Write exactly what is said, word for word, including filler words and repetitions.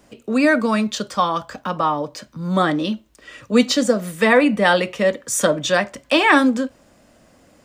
We are going to talk about money, which is a very delicate subject, and